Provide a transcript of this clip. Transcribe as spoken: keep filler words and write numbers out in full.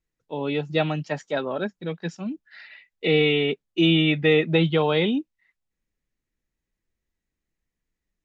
o ellos llaman chasqueadores, creo que son. Eh, y de, de Joel,